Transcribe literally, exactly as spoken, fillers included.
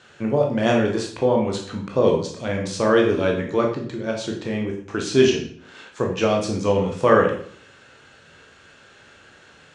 In what manner this poem was composed, I am sorry that I neglected to ascertain with precision from Johnson's own authority.